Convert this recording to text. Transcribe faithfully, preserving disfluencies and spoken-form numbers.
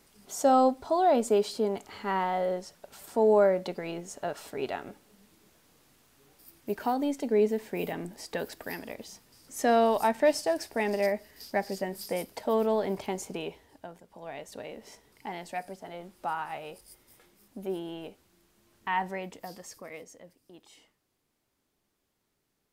So polarization has four degrees of freedom. We call these degrees of freedom Stokes parameters. So our first Stokes parameter represents the total intensity of the polarized waves, and is represented by the average of the squares of each